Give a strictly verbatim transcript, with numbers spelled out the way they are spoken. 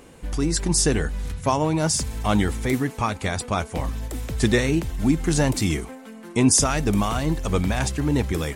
please consider following us on your favorite podcast platform. Today, we present to you Inside the Mind of a Master Manipulator.